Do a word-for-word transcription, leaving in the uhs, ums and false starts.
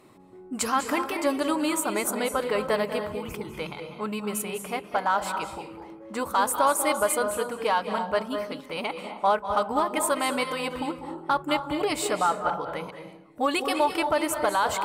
झारखंड के जंगलों में समय समय पर कई तरह के फूल खिलते हैं। उन्हीं में से एक है पलाश के फूल, जो खासतौर से बसंत ऋतु के आगमन पर ही खिलते हैं और फगुआ के समय में तो ये फूल अपने पूरे शबाब पर होते हैं। होली के मौके पर इस पलाश